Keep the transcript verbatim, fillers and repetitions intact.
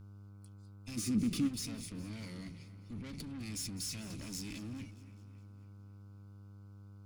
As he became self-aware, he recognized himself as the only